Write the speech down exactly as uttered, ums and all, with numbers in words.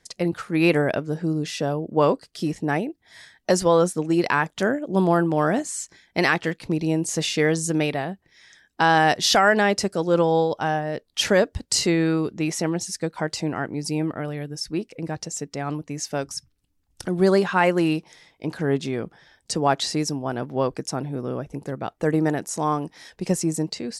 and creator of the Hulu show Woke, Keith Knight, as well as the lead actor, Lamorne Morris, and actor-comedian Sashir Zamata. Uh, Shar and I took a little uh, trip to the San Francisco Cartoon Art Museum earlier this week and got to sit down with these folks. I really highly encourage you to watch season one of Woke. It's on Hulu. I think they're about thirty minutes long because season two